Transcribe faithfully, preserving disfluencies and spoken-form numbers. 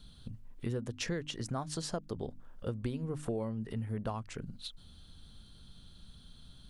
is that the Church is not susceptible of being reformed in her doctrines.